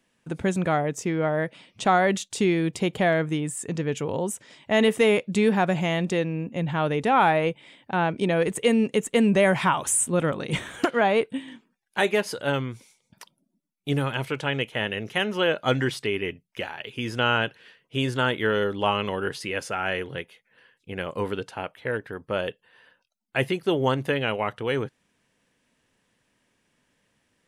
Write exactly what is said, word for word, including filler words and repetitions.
the prison guards who are charged to take care of these individuals. And if they do have a hand in in how they die, um, you know, it's in it's in their house, literally, right? I guess, um, you know, after talking to Ken, and Ken's an understated guy. He's not he's not your Law and Order C S I, like, you know, over the top character. But I think the one thing I walked away with